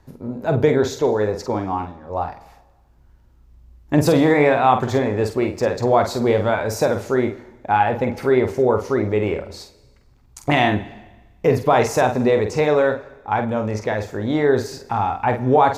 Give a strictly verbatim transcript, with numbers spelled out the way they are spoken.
a bigger story that's going on in your life. And so you're gonna get an opportunity this week to, to watch. We have a set of free, uh, I think three or four free videos. And it's by Seth and David Taylor. I've known these guys for years. Uh, I've watched